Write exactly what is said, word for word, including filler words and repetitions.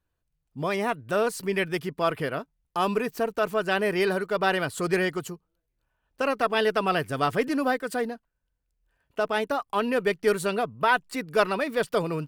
म यहाँ दस मिनेटदेखि पर्खेर अमृतसरतर्फ जाने रेलहरूका बारेमा सोधिरहेको छु, तर तपाईँले त मलाई जवाफै दिनुभएको छैन। तपाईँ त अन्य व्यक्तिहरूसँग बातचित गर्नमै व्यस्त हुनुहुन्छ।